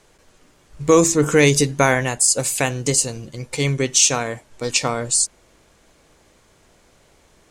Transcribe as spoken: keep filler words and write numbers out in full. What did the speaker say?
Both were created baronets of Fen Ditton in Cambridgeshire by Charles.